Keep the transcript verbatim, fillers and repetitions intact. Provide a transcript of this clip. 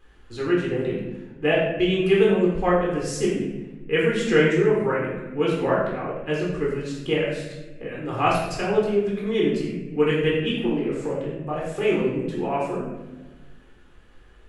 was originated, that being given on the part of the city, every stranger of rank was marked out as a privileged guest, and the hospitality of the community would have been equally affronted by failing to offer